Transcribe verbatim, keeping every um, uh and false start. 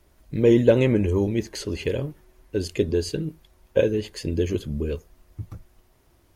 Ma yella imenhu mi tekkseḍ kra, azekka ad d-asen ad ak-kksen d acu tewwiḍ.